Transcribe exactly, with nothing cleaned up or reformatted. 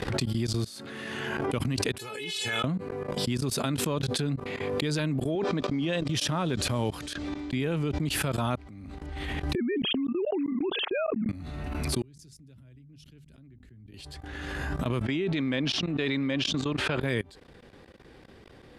sagte Jesus, doch nicht etwa ich, Herr. Jesus antwortete, der sein Brot mit mir in die Schale taucht, der wird mich verraten. Der Mensch sterben. So ist es in der Heiligen Schrift angekündigt. Aber wehe dem Menschen, der den Menschensohn verrät.